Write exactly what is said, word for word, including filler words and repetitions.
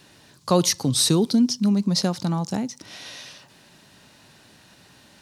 Coach consultant noem ik mezelf dan altijd.